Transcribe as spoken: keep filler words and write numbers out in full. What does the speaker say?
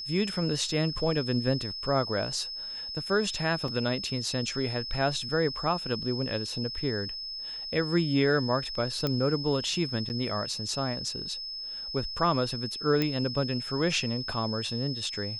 Viewed from the standpoint of inventive progress, the first half of the nineteenth century had passed very profitably when Edison appeared, every year marked by some notable achievement in the arts and sciences, with promise of its early and abundant fruition in commerce and industry.